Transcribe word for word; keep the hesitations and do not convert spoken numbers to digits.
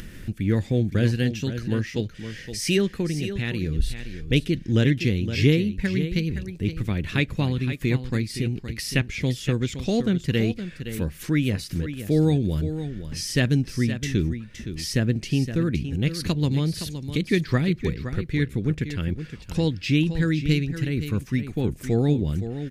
For your home, for residential, your home, commercial, commercial, seal coating seal and patios, patios, make it letter J, letter J, J Perry Paving. Perry they provide high quality, high fair, quality pricing, fair pricing, exceptional, exceptional service. Call service. them today, Call them today for a free for estimate, free four oh one, seven three two, one seven three zero. The next couple of months, get your driveway prepared for wintertime. Call J Perry Paving today for a free quote, four oh one,